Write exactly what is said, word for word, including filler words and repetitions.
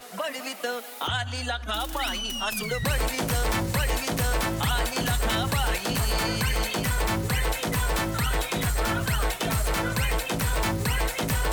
बडवीत आली लाखाबाई आसुड बडवीत बडवीत आली लाखाबाई